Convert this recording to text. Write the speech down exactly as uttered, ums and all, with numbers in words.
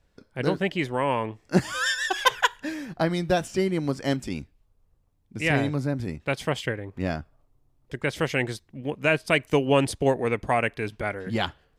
I don't think he's wrong. I mean, that stadium was empty. The yeah, stadium was empty. That's frustrating. Yeah. I think that's frustrating because that's like the one sport where the product is better. Yeah.